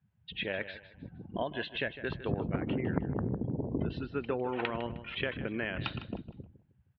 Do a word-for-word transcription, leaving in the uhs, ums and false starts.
checks. I'll just check this door back here. This is the door where I'll check the nest.